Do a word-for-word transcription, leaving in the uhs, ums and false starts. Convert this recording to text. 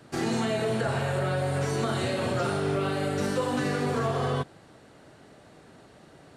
ไม่ต้องได้อะไรไม่ต้องรักใครก็ไม่ต้องรอ